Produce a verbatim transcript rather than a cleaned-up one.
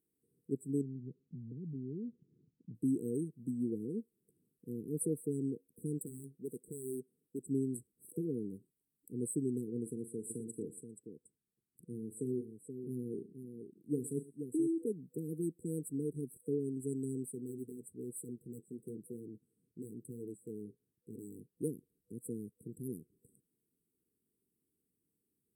which means Babu, B A B U A, uh, also from Kanta with a K, which means thorn. I'm assuming that one is also Sanskrit. Sanskrit. Uh, so, so uh, uh, yes, I yes, think the agave plants might have thorns in them, so maybe that's where some connection came from. Not entirely sure, but uh, yeah, that's a uh, compelling.